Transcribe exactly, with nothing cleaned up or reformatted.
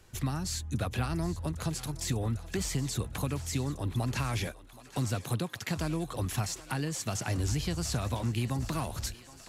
Maß über Planung und Konstruktion bis hin zur Produktion und Montage. Unser Produktkatalog umfasst alles, was eine sichere Serverumgebung braucht.